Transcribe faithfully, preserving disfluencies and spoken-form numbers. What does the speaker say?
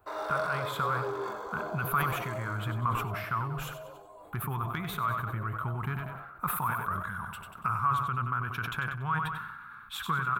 That A-side at the Fame Studios in Muscle Shoals. Before the B-side could be recorded, a fight broke out. Her husband and manager Ted White squared up